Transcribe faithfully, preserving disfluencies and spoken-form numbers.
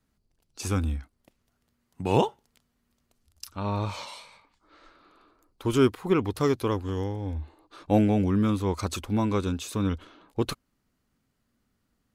지선이에요. 뭐? 아, 도저히 포기를 못하겠더라고요. 엉엉 울면서 같이 도망가자는 지선을 어떻게